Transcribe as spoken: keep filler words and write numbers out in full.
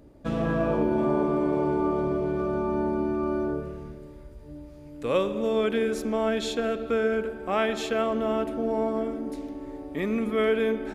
The Lord is my shepherd, I shall not want. In verdant